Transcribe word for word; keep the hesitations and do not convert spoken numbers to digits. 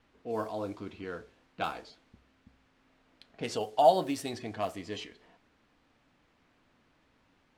or I'll include here dies. Okay, so all of these things can cause these issues.